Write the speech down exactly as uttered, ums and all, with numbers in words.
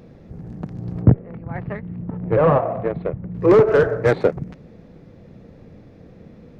There you are, sir. Hello. Yes, sir. Luther. Yes, sir.